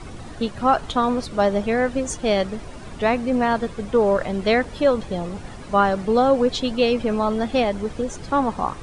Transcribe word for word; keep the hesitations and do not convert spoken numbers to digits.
He caught Thomas by the hair of his head, dragged him out at the door, and there killed him by a blow which he gave him on the head with his tomahawk.